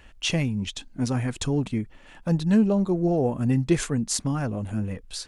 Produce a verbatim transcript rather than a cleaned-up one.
changed, as I have told you, and no longer wore an indifferent smile on her lips.